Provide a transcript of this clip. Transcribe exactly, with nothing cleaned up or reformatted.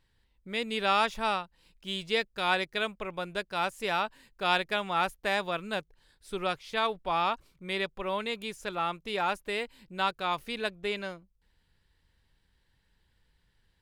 में निराश हा की जे कार्यक्रम प्रबंधक आसेआ कार्यक्रम आस्तै बर्णत सुरक्षा उपाऽ मेरे परौह्‌नें दी सलामती आस्तै नाकाफी लगदे न।